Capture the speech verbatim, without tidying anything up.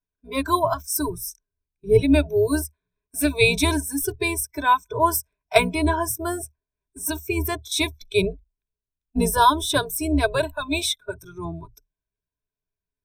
مےٚ گوٚو افسوس ییٚلہ مےٚ بوٗز ز ویجر زٕ سپیس کرافٹ اوس اینٹینا ہس منٛز زٕ فیصد شفٹ کِنۍ نظام شمسی نیبر ہمیشہٕ خٲطرٕ روومت۔